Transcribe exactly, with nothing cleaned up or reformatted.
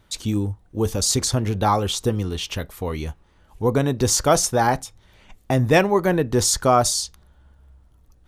you with a six hundred dollar stimulus check for you. We're going to discuss that, and then we're going to discuss